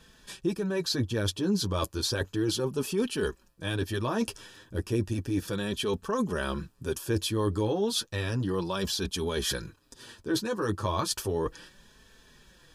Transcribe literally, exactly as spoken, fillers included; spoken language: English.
He can make suggestions about the sectors of the future, and if you'd like, a K P P Financial program that fits your goals and your life situation. There's never a cost for